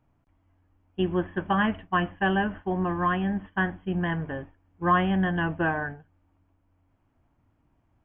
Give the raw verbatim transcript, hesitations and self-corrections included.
He was survived by fellow former Ryan's Fancy members Ryan and O'Byrne.